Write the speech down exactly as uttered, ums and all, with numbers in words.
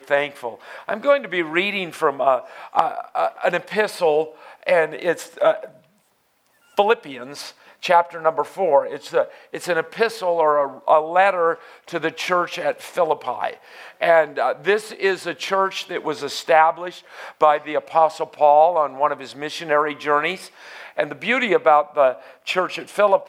thankful. I'm going to be reading from a, a, a, an epistle, and it's uh, Philippians chapter number four. It's a, it's an epistle or a, a letter to the church at Philippi. And uh, this is a church that was established by the Apostle Paul on one of his missionary journeys. And the beauty about the church at Philippi